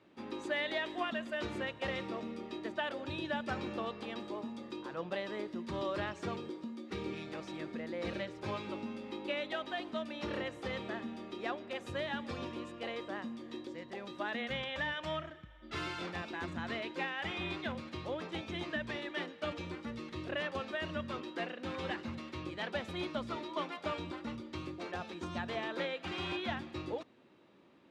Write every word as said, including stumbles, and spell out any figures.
Celia, ¿cuál es el secreto de estar unida tanto tiempo al hombre de tu corazón? Y yo siempre le respondo que yo tengo mi receta y aunque sea muy discreta, sé triunfar en el amor. Una taza de cariño, un chinchín de pimentón, revolverlo con ternura y dar besitos un montón. Una pizca de alegría, un